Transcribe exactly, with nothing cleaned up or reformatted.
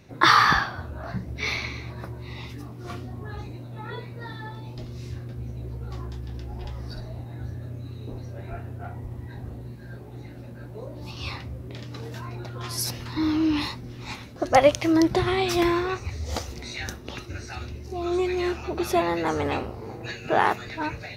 Pabalik naman tayo. Hindi na ako gusto na namin ang plata.